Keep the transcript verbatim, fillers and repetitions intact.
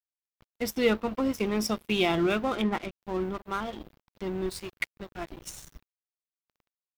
Estudió composición en Sofía, luego en la École Normale de Musique de París.